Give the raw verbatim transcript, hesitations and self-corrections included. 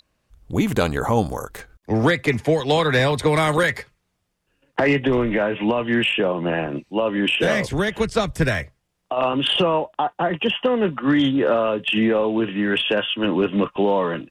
We've done your homework. Rick in Fort Lauderdale. What's going on, Rick? How you doing, guys? Love your show, man. Love your show. Thanks, Rick. What's up today? Um, so I, I just don't agree, uh, Gio, with your assessment with McLaurin.